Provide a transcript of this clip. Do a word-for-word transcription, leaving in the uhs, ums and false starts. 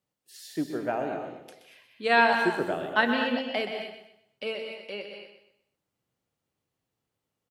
super valuable. Yeah. Super valuable. I mean, it, it, it